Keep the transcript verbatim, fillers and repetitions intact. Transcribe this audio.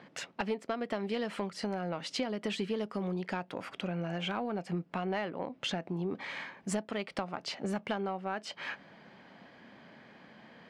A więc mamy tam wiele funkcjonalności, ale też i wiele komunikatów, które należało na tym panelu przed nim zaprojektować, zaplanować.